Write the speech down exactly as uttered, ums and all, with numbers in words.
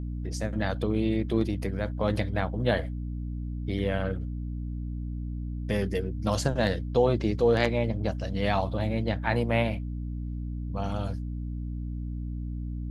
Để xem nào, tôi tôi thì thực ra coi nhạc nào cũng nhảy. Thì ờ, để để nói xem này, tôi thì tôi hay nghe nhạc Nhật là nhiều, tôi hay nghe nhạc anime và